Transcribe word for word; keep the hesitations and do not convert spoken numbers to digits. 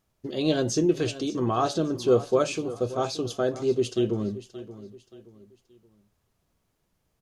Im engeren Sinne versteht man Maßnahmen zur Erforschung verfassungsfeindlicher Bestrebungen.